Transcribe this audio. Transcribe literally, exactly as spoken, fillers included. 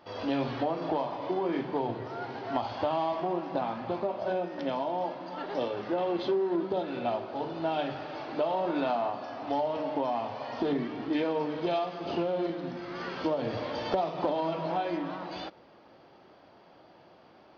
những món quà cuối cùng mà ta muốn tặng cho các em nhỏ ở giáo sư Tân Lộc hôm nay, đó là món quà tình yêu Giáng sinh. Vậy các con hãy